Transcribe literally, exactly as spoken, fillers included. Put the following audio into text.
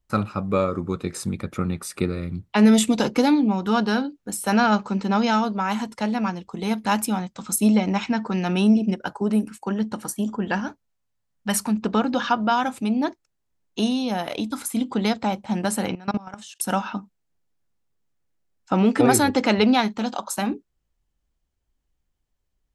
مثلا حابة روبوتكس ميكاترونكس كده يعني. انا مش متأكدة من الموضوع ده، بس انا كنت ناوية اقعد معاها اتكلم عن الكلية بتاعتي وعن التفاصيل، لان احنا كنا مينلي بنبقى كودينج في كل التفاصيل كلها. بس كنت برضو حابة اعرف منك ايه ايه تفاصيل الكلية بتاعت هندسة، لان انا ما اعرفش بصراحة. فممكن مثلا طيب، تكلمني عن الثلاث اقسام.